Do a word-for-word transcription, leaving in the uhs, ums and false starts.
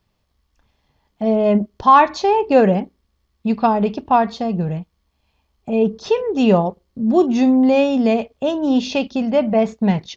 E, parçaya göre, yukarıdaki parçaya göre e, kim diyor bu cümleyle en iyi şekilde best match